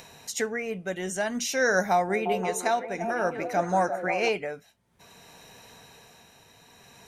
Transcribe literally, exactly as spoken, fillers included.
to read but is unsure how reading is helping her become more creative.